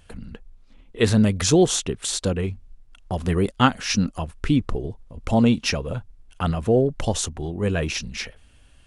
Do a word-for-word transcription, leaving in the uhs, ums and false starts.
is an exhaustive study of the reaction of people upon each other and of all possible relationships.